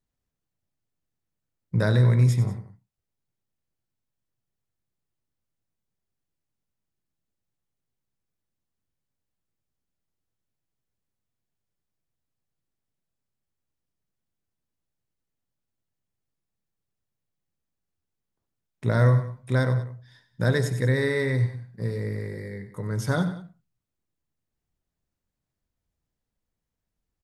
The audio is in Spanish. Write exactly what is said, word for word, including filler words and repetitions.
Dale, buenísimo. Claro, claro. Dale, si querés eh, comenzar.